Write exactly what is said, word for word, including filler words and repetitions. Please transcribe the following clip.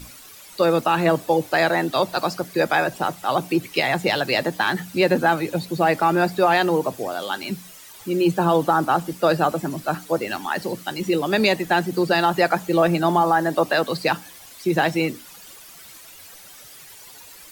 toivotaan helppoutta ja rentoutta, koska työpäivät saattaa olla pitkiä ja siellä vietetään, vietetään joskus aikaa myös työajan ulkopuolella, niin, niin niistä halutaan taas sit toisaalta semmoista kodinomaisuutta. Niin silloin me mietitään sit usein asiakastiloihin omanlainen toteutus ja sisäisiin